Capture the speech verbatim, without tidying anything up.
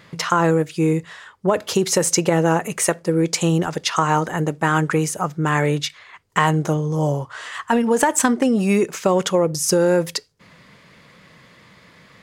tire of you. What keeps us together except the routine of a child and the boundaries of marriage and the law? I mean, was that something you felt or observed